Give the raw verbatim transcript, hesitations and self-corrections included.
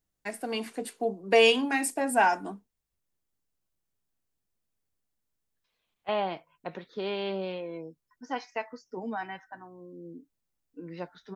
Mas também fica, tipo, bem mais pesado. É, é porque você acha que você acostuma, né? Fica num. Já acostuma